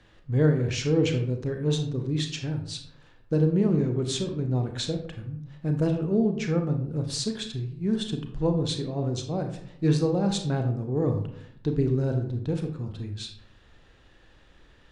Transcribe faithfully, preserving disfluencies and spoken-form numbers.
Mary assures her that there isn't the least chance, that Amelia would certainly not accept him, and that an old German of sixty, used to diplomacy all his life, is the last man in the world to be led into difficulties.